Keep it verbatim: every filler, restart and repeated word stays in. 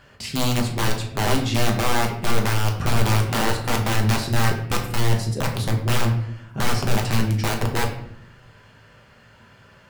teens writes Y G Y Airline Pronoun has come by missing out book fan since episode one. I also have time you drop the book.